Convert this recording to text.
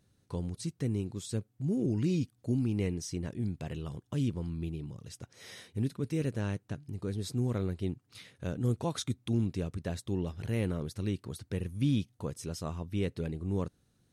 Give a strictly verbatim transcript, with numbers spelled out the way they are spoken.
Mutta sitten niin kuin se muu liikkuminen siinä ympärillä on aivan minimaalista. Ja nyt kun me tiedetään, että niin kuin esimerkiksi nuorenakin noin kaksikymmentä tuntia pitäisi tulla reenaamista liikkumista per viikko, että sillä saadaan vietyä niin kuin nuorta